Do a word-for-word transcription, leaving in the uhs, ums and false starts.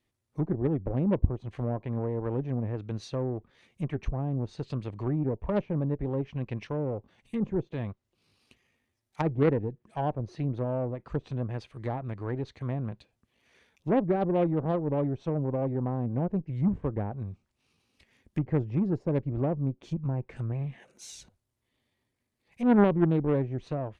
Who could really blame a person for walking away from religion when it has been so intertwined with systems of greed, oppression, manipulation, and control? Interesting. I get it. It often seems all that Christendom has forgotten the greatest commandment. Love God with all your heart, with all your soul, and with all your mind. No, I think that you've forgotten. Because Jesus said, if you love me, keep my commands. And love your neighbor as yourself.